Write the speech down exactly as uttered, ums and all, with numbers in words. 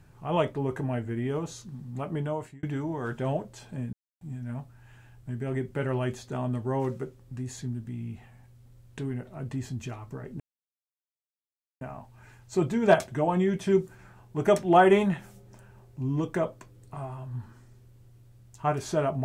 I like the look of my videos. Let me know if you do or don't, and you know, maybe I'll get better lights down the road, but these seem to be doing a decent job right now. So do that. Go on YouTube, look up lighting, look up um, how to set up